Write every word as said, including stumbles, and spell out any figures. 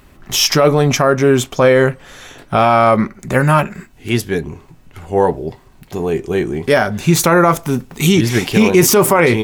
struggling Chargers player. Um, they're not. He's been horrible the late lately. Yeah, he started off the. He, he's been killing. He, it's so funny.